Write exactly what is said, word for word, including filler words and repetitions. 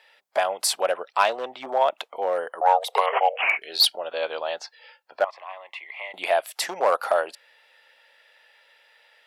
bounce whatever island you want, or a rogue's bandage is one of the other lands. But bounce an island to your hand, you have two more cards.